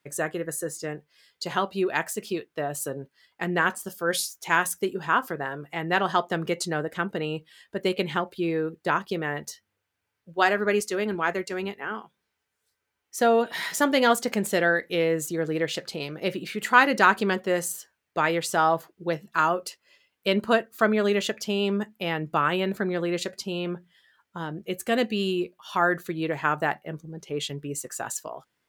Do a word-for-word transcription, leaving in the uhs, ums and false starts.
executive assistant to help you execute this. And, and that's the first task that you have for them. And that'll help them get to know the company, but they can help you document what everybody's doing and why they're doing it now. So something else to consider is your leadership team. If, if you try to document this by yourself without input from your leadership team and buy-in from your leadership team, um, it's going to be hard for you to have that implementation be successful.